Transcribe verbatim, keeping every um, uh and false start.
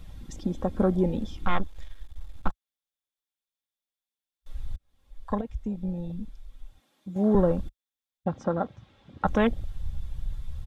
tak rodinných. A, a kolektivní vůli pracovat. A to je